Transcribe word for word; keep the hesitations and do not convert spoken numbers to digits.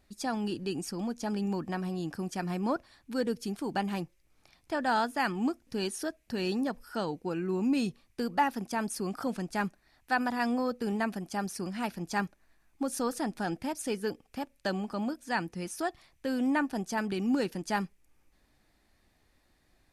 trong Nghị định số một trăm lẻ một năm hai nghìn không trăm hai mươi mốt vừa được Chính phủ ban hành. Theo đó, giảm mức thuế suất thuế nhập khẩu của lúa mì từ ba phần trăm xuống không phần trăm và mặt hàng ngô từ năm phần trăm xuống hai phần trăm. Một số sản phẩm thép xây dựng, thép tấm có mức giảm thuế suất từ năm phần trăm đến mười phần trăm.